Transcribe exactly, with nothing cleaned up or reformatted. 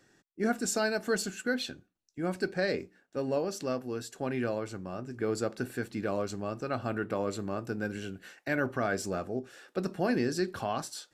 you have to sign up for a subscription. You have to pay. The lowest level is twenty dollars a month. It goes up to fifty dollars a month and one hundred dollars a month. And then there's an enterprise level. But the point is, it costs